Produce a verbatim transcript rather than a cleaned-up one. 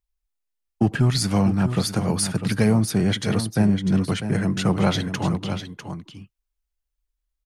Upiór zwolna prostował swe drgające jeszcze rozpędnym pośpiechem przeobrażeń członki.